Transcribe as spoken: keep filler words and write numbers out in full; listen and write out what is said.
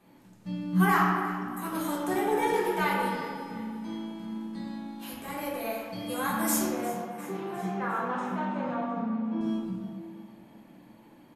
ほら、このホットレモネードみたいにヘタレで弱虫でふんわりな甘さだけど